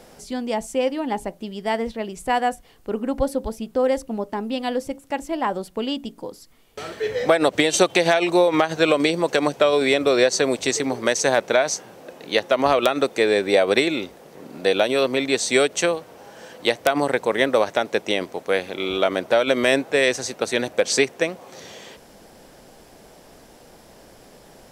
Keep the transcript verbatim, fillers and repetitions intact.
de asedio en las actividades realizadas por grupos opositores como también a los excarcelados políticos. Bueno, pienso que es algo más de lo mismo que hemos estado viviendo de hace muchísimos meses atrás. Ya estamos hablando que desde abril del año dos mil dieciocho ya estamos recorriendo bastante tiempo, pues lamentablemente esas situaciones persisten.